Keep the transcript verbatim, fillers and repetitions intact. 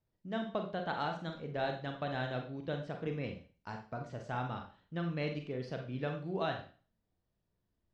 ng pagtataas ng edad ng pananagutan sa krimen at pagsasama ng Medicare sa bilangguan.